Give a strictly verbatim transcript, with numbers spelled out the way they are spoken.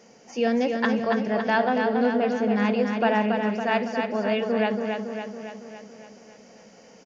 Han contratado a algunos mercenarios para reforzar su poder durante